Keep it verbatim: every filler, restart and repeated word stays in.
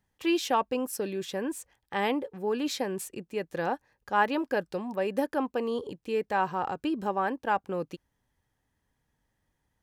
Tree शॉपिंग् solutions and volitions इत्यत्र कार्यं कर्तुं वैधकम्पनी इत्येताः अपि भवान् प्राप्नोति।